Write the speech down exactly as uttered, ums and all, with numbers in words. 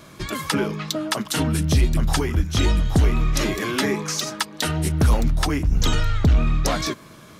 The flip, I'm too legit to quit, legit to quit. Hitting licks, it come quick. Watch it,